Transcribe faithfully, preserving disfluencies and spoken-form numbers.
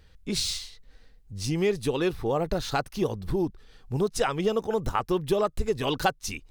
ইশ্, জিমের জলের ফোয়ারাটার স্বাদ কি অদ্ভুত! মনে হচ্ছে আমি যেন কোনও ধাতব জলার থেকে জল খাচ্ছি।